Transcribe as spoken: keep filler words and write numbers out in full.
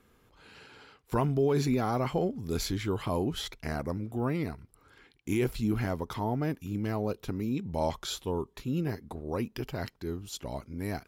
From Boise, Idaho, this is your host, Adam Graham. If you have a comment, email it to me, box thirteen at great detectives dot net.